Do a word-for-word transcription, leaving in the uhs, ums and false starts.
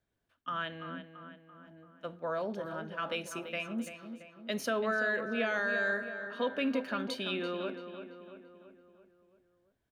on the world and on how they see things. And so we're we are hoping to come to you